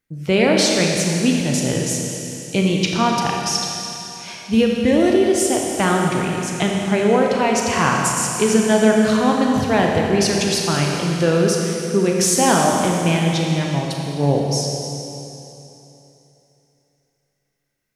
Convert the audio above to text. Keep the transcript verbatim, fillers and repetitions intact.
their strengths and weaknesses in each context. The ability to set boundaries and prioritize tasks is another common thread that researchers find in those who excel in managing their multiple roles.